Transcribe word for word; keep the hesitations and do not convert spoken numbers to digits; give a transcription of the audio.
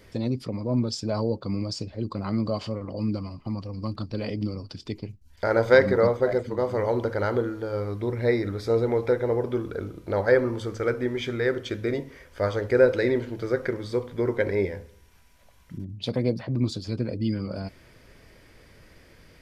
هنيدي في رمضان، بس لا هو كان ممثل حلو، كان عامل جعفر العمدة مع محمد رمضان، كان طلع ابنه لو تفتكر. انا لما فاكر، كان اه طالع فاكر في جعفر فيه. العمدة كان عامل آه، دور هايل. بس انا زي ما قلت لك، انا برضو ال- النوعية من المسلسلات دي مش اللي هي بتشدني، فعشان كده هتلاقيني مش متذكر بالظبط دوره كان ايه يعني. شكلك كده بتحب المسلسلات القديمة بقى.